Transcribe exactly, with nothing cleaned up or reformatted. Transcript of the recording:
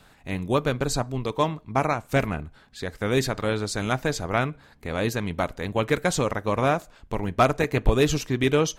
en webempresa.com barra Fernan. Si accedéis a través de ese enlace sabrán que vais de mi parte. En cualquier caso, recordad por mi parte que podéis suscribiros